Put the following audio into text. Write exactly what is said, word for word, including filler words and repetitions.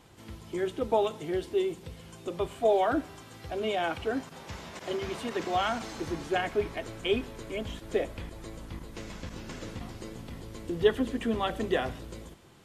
Here's the bullet, here's the, the before and the after. And you can see the glass is exactly an eight inch thick. The difference between life and death